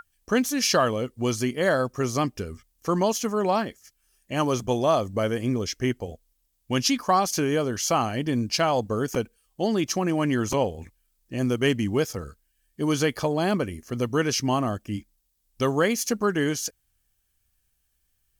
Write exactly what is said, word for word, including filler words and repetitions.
Princess Charlotte was the heir presumptive for most of her life and was beloved by the English people. When she crossed to the other side in childbirth at only twenty-one years old, and the baby with her, it was a calamity for the British monarchy. The race to produce